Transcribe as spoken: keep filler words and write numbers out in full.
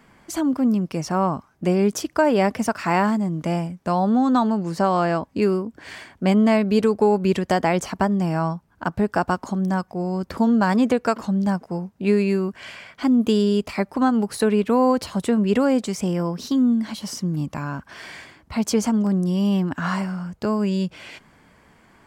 삼구님께서 내일 치과 예약해서 가야 하는데 너무너무 무서워요. 유. 맨날 미루고 미루다 날 잡았네요. 아플까봐 겁나고 돈 많이 들까 겁나고 유유. 한디 달콤한 목소리로 저 좀 위로해주세요. 힝 하셨습니다. 팔칠삼구님 아유 또 이